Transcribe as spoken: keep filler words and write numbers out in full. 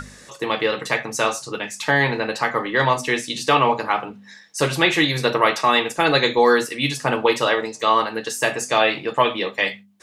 They might be able to protect themselves until the next turn and then attack over your monsters. You just don't know what could happen. So just make sure you use it at the right time. It's kind of like a Gorz. If you just kind of wait till everything's gone and then just set this guy, you'll probably be okay.